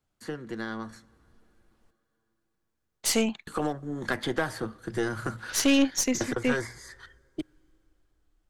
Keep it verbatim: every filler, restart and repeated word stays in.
Gente nada más. Sí. Es como un cachetazo que te da. Sí, sí, sí, sí. Entonces,